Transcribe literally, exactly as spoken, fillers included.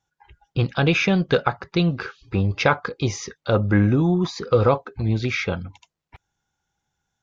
In addition to acting, Pinchak is a blues rock musician.